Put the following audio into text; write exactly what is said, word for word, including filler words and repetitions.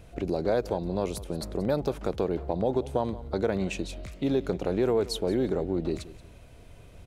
предлагает вам множество инструментов, которые помогут вам ограничить или контролировать свою игровую деятельность.